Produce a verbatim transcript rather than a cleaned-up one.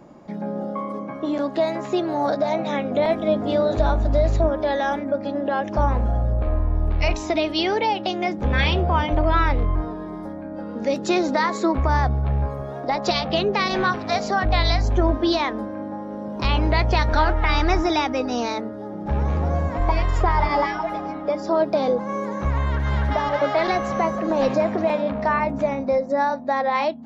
You can see more than one hundred reviews of this hotel on booking dot com. Its review rating is nine point one, which is the superb. The check-in time of this hotel is two p m and the check-out time is eleven a m Pets are allowed in this hotel. The hotel accepts major credit cards and reserves the right